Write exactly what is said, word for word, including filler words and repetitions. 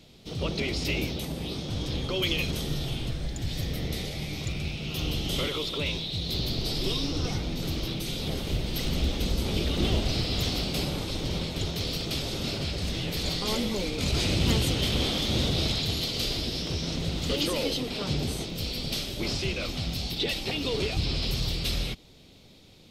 What do you see? Going in. Vertical's clean. On hold. Cancel. Patrol. We see them. Jet Tango here.